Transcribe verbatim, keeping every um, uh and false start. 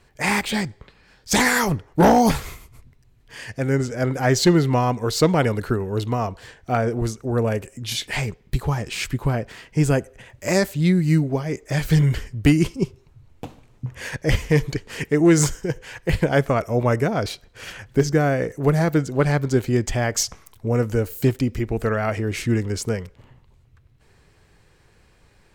action, sound, roll. And then and I assume his mom or somebody on the crew or his mom uh, was were like, just, hey, be quiet, shh, be quiet. He's like, F you, you white effing B. And it was, and I thought, oh my gosh, this guy, what happens, what happens if he attacks one of the fifty people that are out here shooting this thing?